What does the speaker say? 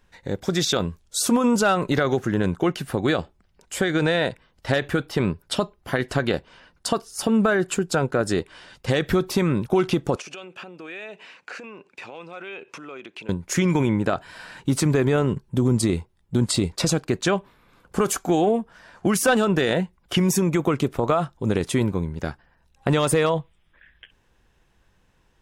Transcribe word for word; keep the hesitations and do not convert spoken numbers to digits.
포지션 수문장이라고 불리는 골키퍼고요. 최근에 대표팀 첫 발탁에 첫 선발 출장까지 대표팀 골키퍼 주전 판도에 큰 변화를 불러일으키는 주인공입니다. 이쯤 되면 누군지 눈치 채셨겠죠? 프로축구 울산 현대의 김승규 골키퍼가 오늘의 주인공입니다. 안녕하세요.